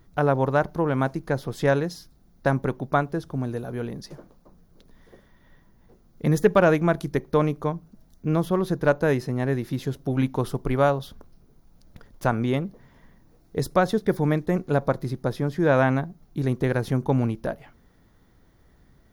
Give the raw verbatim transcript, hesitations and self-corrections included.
al abordar problemáticas sociales tan preocupantes como el de la violencia. En este paradigma arquitectónico, no solo se trata de diseñar edificios públicos o privados, también espacios que fomenten la participación ciudadana y la integración comunitaria.